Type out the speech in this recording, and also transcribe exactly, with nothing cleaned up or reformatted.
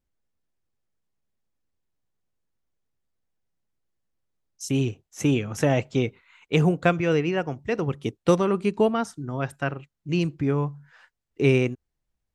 Sí, sí, o sea, es que es un cambio de vida completo porque todo lo que comas no va a estar limpio, eh,